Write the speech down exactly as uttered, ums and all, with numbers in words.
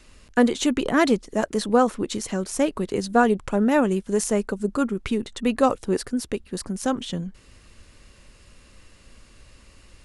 And it should be added that this wealth which is held sacred is valued primarily for the sake of the good repute to be got through its conspicuous consumption.